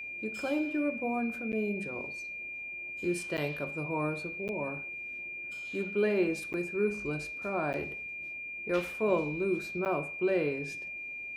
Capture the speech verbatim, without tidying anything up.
You claimed you were born from angels. You stank of the horrors of war. You blazed with ruthless pride. Your full, loose mouth blazed.